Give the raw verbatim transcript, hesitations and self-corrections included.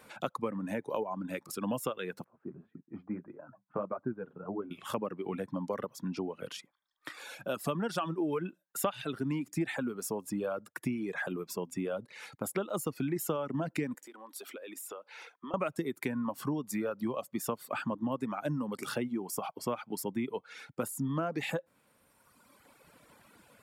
أكبر من هيك وأوعى من هيك، بس إنه ما صار أي تفاصيل جديدة يعني. فبعتذر، هو الخبر بيقول هيك من برا بس من جوا غير شيء. فبنرجع بنقول صح الغنية كتير حلوة بصوت زياد، كتير حلوة بصوت زياد، بس للأسف اللي صار ما كان كتير منصف لإليسا. ما بعتقد كان مفروض زياد يوقف بصف أحمد ماضي مع أنه مثل خيه وصاحبه وصديقه، بس ما بحق